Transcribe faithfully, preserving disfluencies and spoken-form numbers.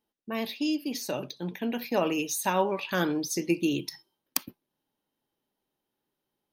Mae'r rhif isod yn cynrychioli sawl rhan sydd i gyd.